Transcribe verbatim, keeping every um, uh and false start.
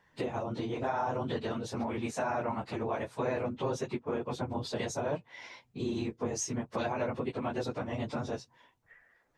a dónde llegaron, desde dónde se movilizaron, a qué lugares fueron, todo ese tipo de cosas me gustaría saber. Y pues si me puedes hablar un poquito más de eso también, entonces.